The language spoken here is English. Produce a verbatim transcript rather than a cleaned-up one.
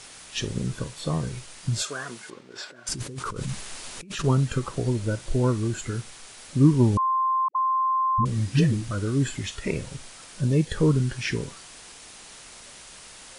Children felt sorry and swam to him as fast as they could. Each one took hold of that poor rooster, Lulu and Jenny by the rooster's tail, and they towed him to shore.